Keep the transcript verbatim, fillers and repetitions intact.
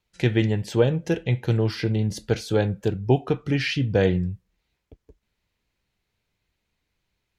Che vegnan suenter enconuschan ins persuenter buca pli schi bein.